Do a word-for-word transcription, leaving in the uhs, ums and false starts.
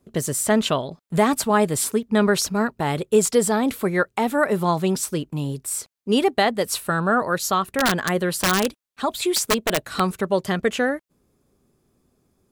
is essential. That's why the Sleep Number Smart Bed is designed for your ever-evolving sleep needs. Need a bed that's firmer or softer on either side? Helps you sleep at a comfortable temperature?